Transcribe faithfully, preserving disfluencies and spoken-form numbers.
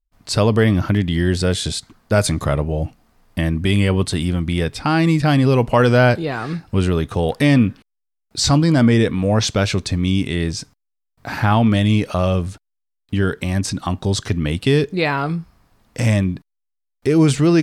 celebrating one hundred years, that's just, that's incredible. And being able to even be a tiny, tiny little part of that yeah. was really cool. And something that made it more special to me is how many of your aunts and uncles could make it. Yeah. And it was really